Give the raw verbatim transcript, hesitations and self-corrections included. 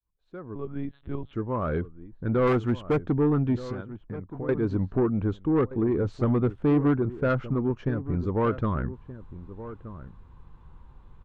Several of these still survive, and are as respectable in descent, and quite as important historically as some of the favored and fashionable champions of our time.